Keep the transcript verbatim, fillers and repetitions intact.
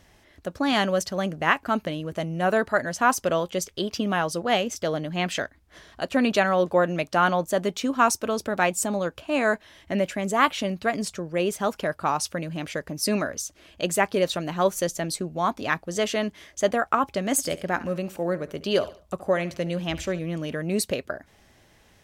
The plan was to link that company with another partner's hospital just eighteen miles away, still in New Hampshire. Attorney General Gordon MacDonald said the two hospitals provide similar care, and the transaction threatens to raise healthcare costs for New Hampshire consumers. Executives from the health systems who want the acquisition said they're optimistic about moving forward with the deal, according to the New Hampshire Union Leader newspaper.